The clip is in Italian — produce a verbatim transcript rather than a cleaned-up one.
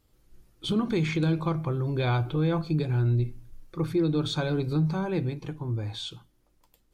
Sono pesci dal corpo allungato e occhi grandi, profilo dorsale orizzontale e ventre convesso.